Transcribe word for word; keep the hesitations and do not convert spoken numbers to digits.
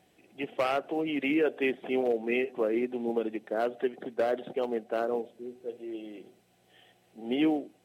De fato, iria ter sim um aumento aí do número de casos. Teve cidades que aumentaram cerca de mil